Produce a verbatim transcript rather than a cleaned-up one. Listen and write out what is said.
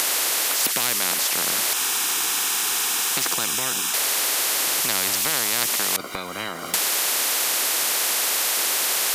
Spy Master. He's Clint Barton. No, he's very accurate with bow and arrow.